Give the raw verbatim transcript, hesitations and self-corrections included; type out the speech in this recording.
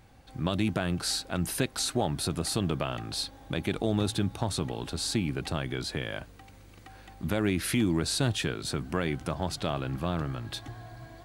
Muddy banks and thick swamps of the Sundarbans make it almost impossible to see the tigers here. Very few researchers have braved the hostile environment.